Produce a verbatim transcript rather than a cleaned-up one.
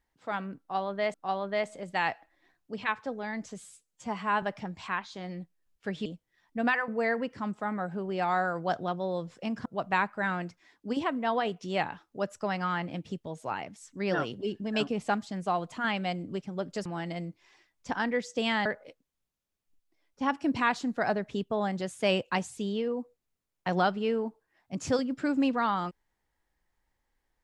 from all of this, all of this is that we have to learn to, to have a compassion for humanity. No matter where we come from or who we are or what level of income, what background, we have no idea what's going on in people's lives. Really. No, we we no. make assumptions all the time, and we can look just one and to understand, to have compassion for other people and just say, I see you, I love you until you prove me wrong.